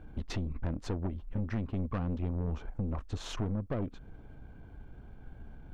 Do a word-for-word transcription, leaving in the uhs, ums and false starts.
eighteen pence a week and drinking brandy and water enough to swim a boat.